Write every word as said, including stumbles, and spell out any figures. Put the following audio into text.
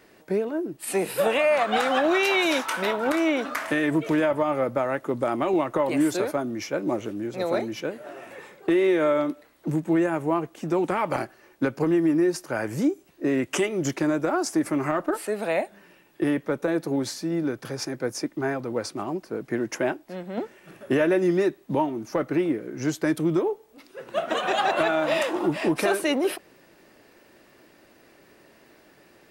Palin. C'est vrai, mais oui, mais oui. Et vous pourriez avoir Barack Obama, ou encore Bien mieux sûr. sa femme Michelle. Moi, j'aime mieux sa oui. femme Michelle. Et euh, vous pourriez avoir qui d'autre? Ah, ben, le premier ministre à vie et King du Canada, Stephen Harper. C'est vrai. Et peut-être aussi le très sympathique maire de Westmount, Peter Trent. Mm-hmm. Et à la limite, bon, une fois pris, Justin Trudeau. euh, au, au Ça, c'est ni...